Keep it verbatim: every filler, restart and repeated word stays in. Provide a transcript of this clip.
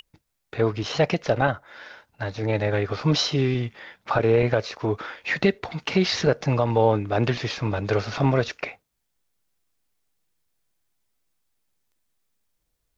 배우기 시작했잖아. 나중에 내가 이거 솜씨 발휘해가지고 휴대폰 케이스 같은 거 한번 만들 수 있으면 만들어서 선물해줄게.